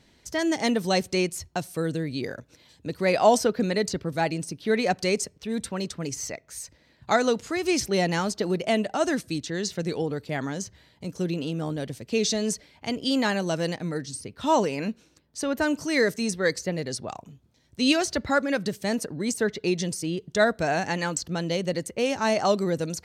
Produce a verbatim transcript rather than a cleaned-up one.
extend the end-of-life dates a further year. McRae also committed to providing security updates through twenty twenty-six. Arlo previously announced it would end other features for the older cameras, including email notifications and E nine eleven emergency calling, so it's unclear if these were extended as well. The U S Department of Defense Research Agency, DARPA, announced Monday that its A I algorithms